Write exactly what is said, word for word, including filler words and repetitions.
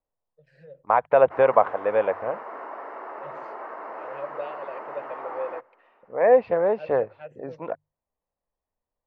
معاك تلات ارباع، خلي بالك ها. ماشي. انا هبدأ اقلق كده، خلي بالك. ماشي يا باشا. حاسب حاسب. إذن-